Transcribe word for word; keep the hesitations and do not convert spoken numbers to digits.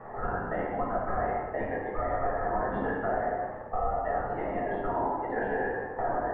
内部呢开那个地方要在台湾的是在呃两千年的时候，也就是台湾的